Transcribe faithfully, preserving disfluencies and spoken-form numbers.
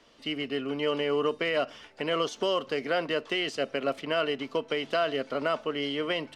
dell'Unione Europea e nello sport grande attesa per la finale di Coppa Italia tra Napoli e Juventus.